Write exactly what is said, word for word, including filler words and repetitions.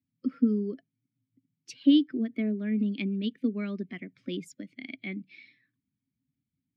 who take what they're learning and make the world a better place with it. And